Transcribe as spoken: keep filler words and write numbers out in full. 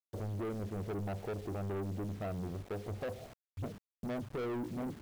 un giorno se ne sono accorti quando avevo dodici anni, perché non sei, non,